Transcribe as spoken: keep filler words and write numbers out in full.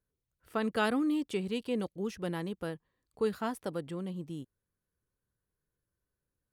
فنکاروں نے چہرے کے نقوش بنانے پر کوئی خاص توجہ نہیں دی ۔